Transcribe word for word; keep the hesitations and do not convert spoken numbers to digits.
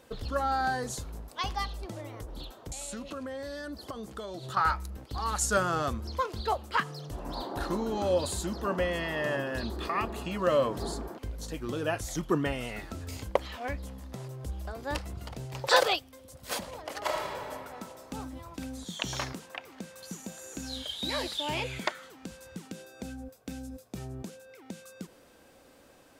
Surprise! I got Superman. Superman Funko Pop. Awesome. Funko Pop. Cool. Superman Pop Heroes. Let's take a look at that Superman. Power of the puppet. No, he's flying.